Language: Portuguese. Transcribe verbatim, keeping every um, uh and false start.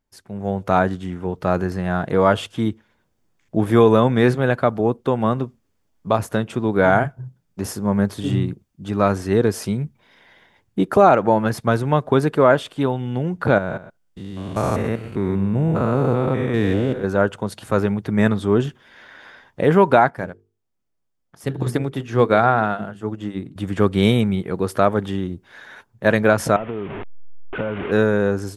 com vontade de voltar a desenhar. Eu acho que o violão mesmo, ele acabou tomando bastante o lugar desses momentos de, Sim. de lazer, assim. E claro, bom, mas, mas uma coisa que eu acho que eu nunca, eu nunca, apesar de conseguir fazer muito menos hoje, é jogar, cara. Sempre gostei Uhum. muito de jogar jogo de, de videogame, eu gostava de... Era engraçado,